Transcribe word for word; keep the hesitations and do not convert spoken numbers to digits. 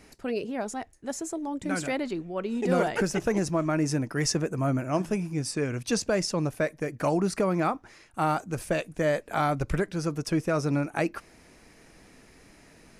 putting it here. I was like, this is a long-term no, no. strategy. What are you doing? No, because the thing is, my money's in aggressive at the moment, and I'm thinking conservative, just based on the fact that gold is going up, uh, the fact that uh, the predictors of the two thousand eight